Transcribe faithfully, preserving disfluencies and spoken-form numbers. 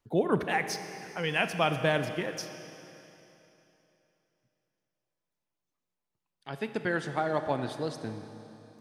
Quarterbacks, I mean, that's about as bad as it gets. I think the Bears are higher up on this list than